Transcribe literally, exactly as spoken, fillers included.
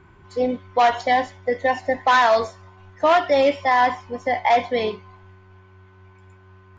Jim butchers the twisted files, court dates as recent entry.